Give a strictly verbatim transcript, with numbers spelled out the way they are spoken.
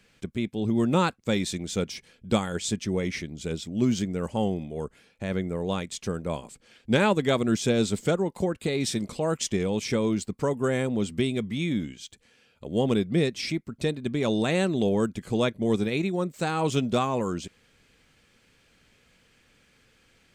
to people who are not facing such dire situations as losing their home or having their lights turned off. Now the governor says a federal court case in Clarksdale shows the program was being abused. A woman admits she pretended to be a landlord to collect more than eighty-one thousand dollars